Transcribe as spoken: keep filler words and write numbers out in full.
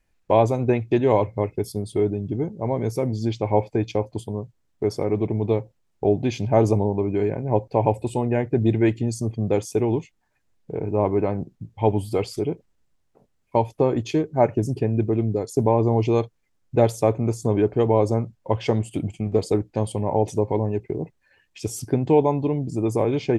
Bazen denk geliyor arka arkaya senin söylediğin gibi. Ama mesela bizde işte hafta içi hafta sonu vesaire durumu da olduğu için her zaman olabiliyor yani. Hatta hafta sonu genellikle bir ve ikinci sınıfın dersleri olur. Ee, daha böyle hani havuz dersleri. Hafta içi herkesin kendi bölüm dersi. Bazen hocalar ders saatinde sınavı yapıyor. Bazen akşamüstü bütün dersler bittikten sonra altıda falan yapıyorlar. İşte sıkıntı olan durum bizde de sadece şey